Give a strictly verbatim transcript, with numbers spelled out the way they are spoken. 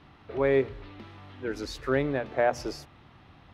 Way there's a string that passes